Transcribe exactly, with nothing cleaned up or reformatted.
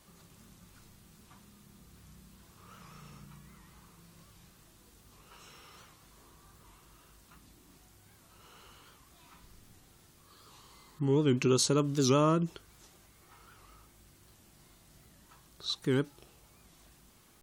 Move into the setup wizard. Skip.